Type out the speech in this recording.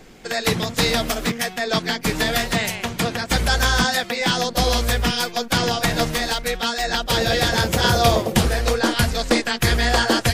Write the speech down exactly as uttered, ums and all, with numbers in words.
De limoncillo, pero fíjate lo que aquí se vende. No se acepta nada de fiado, todo se paga al contado, a menos que la pipa de la payo haya lanzado. Ponte tú la gaseosita que me da la